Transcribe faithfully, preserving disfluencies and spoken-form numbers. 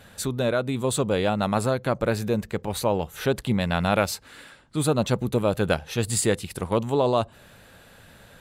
Súdne rady v osobe Jána Mazáka prezidentke poslalo všetky mená naraz. Zuzana Čaputová teda šesťdesiat tri odvolala.